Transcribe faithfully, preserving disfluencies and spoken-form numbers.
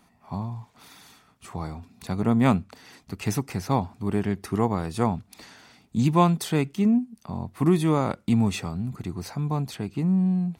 아, 좋아요. 자, 그러면 또 계속해서 노래를 들어봐야죠. 이 번 트랙인 어, 부르주아 이모션, 그리고 삼 번 트랙인